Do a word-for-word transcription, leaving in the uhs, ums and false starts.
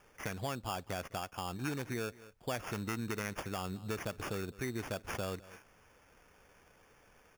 trent horn podcast dot com. Even if your question didn't get answered on this episode or the previous episode,